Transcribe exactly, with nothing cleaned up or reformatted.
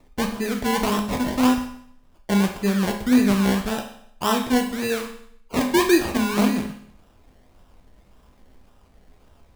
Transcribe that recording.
if you do that in the past, and if you're not me remember, I told you, if you listen to me,